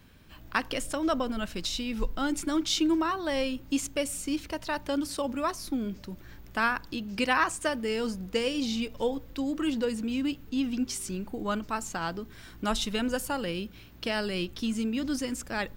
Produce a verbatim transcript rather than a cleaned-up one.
A questão do abandono afetivo, antes não tinha uma lei específica tratando sobre o assunto, tá? E graças a Deus, desde outubro de dois mil e vinte e cinco, o ano passado, nós tivemos essa lei, que é a Lei quinze mil duzentos